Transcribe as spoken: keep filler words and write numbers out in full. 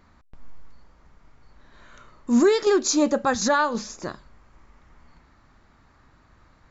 выключи это пожалуйста